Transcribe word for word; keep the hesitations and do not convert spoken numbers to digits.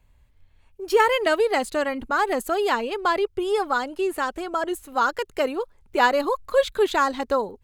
જ્યારે નવી રેસ્ટોરન્ટમાં રસોઈયાએ મારી પ્રિય વાનગી સાથે મારું સ્વાગત કર્યું ત્યારે હું ખુશખુશાલ હતો.